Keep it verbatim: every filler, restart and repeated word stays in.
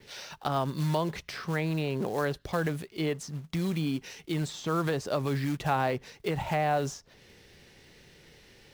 um, monk training or as part of its duty in service of Ojutai, it has